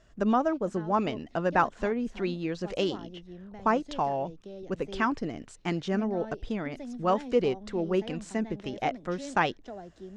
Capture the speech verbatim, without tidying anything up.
The mother was a woman of about thirty-three years of age, quite tall, with a countenance and general appearance well fitted to awaken sympathy at first sight.